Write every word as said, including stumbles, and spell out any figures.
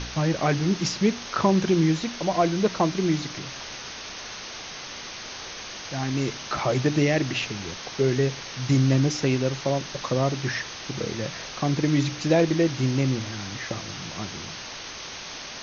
Hayır, albümün ismi Country Music ama albümde Country Music yok. Yani kayda değer bir şey yok. Böyle dinleme sayıları falan o kadar düşük ki böyle. Country müzikçiler bile dinlemiyor yani şu an albümü.